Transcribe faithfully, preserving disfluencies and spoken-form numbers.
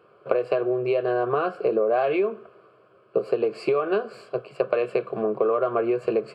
Aparece algún día nada más, el horario, lo seleccionas, aquí se aparece como en color amarillo seleccionado.